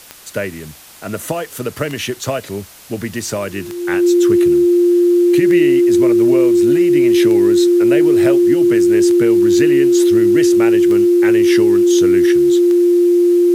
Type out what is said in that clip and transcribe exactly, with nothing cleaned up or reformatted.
Stadium, and the fight for the Premiership title will be decided at Twickenham. Q B E is one of the world's leading insurers, and they will help your business build resilience through risk management and insurance solutions.